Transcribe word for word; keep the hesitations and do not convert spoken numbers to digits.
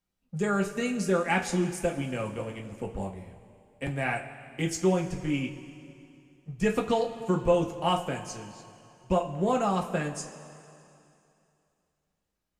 there are things, there are absolutes that we know going into the football game, and that it's going to be difficult for both offenses, but one offense